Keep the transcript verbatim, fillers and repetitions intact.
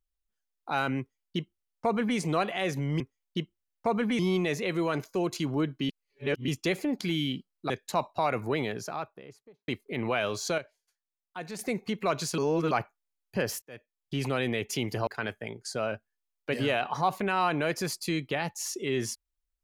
Um, he probably is not as mean. He probably mean as everyone thought he would be. You know, he's definitely like the top part of wingers out there, especially in Wales. So I just think people are just a little like pissed that he's not in their team to help, kind of thing. So, but yeah, yeah half an hour notice to Gats is